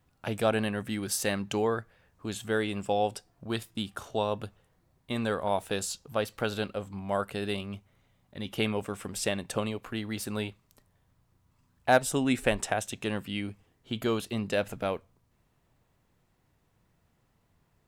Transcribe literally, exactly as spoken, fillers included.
I got an interview with Sam Dorr, who is very involved with the club in their office, vice president of marketing, and he came over from San Antonio pretty recently. Absolutely fantastic interview. He goes in depth about